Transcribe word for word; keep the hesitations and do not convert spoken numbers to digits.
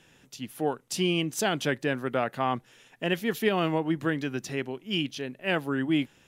T fourteen, soundcheck denver dot com. And if you're feeling what we bring to the table each and every week,